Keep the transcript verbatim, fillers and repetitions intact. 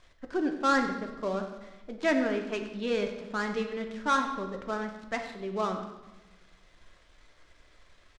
I couldn't find it, of course. It generally takes years to find even a trifle that one especially wants.